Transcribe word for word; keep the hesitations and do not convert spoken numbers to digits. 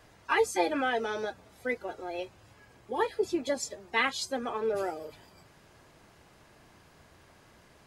I say to my mom frequently, why don't you just bash them on the road?